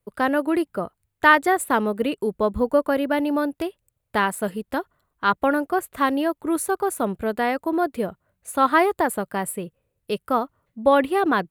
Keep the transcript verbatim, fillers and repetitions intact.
ଦୋକାନଗୁଡ଼ିକ ତାଜା ସାମଗ୍ରୀ ଉପଭୋଗ କରିବା ନିମନ୍ତେ, ତା' ସହିତ ଆପଣଙ୍କ ସ୍ଥାନୀୟ କୃଷକ ସମ୍ପ୍ରଦାୟକୁ ମଧ୍ୟ ସହାୟତା ସକାଶେ ଏକ ବଢ଼ିଆ ମାଧ୍ୟମ ।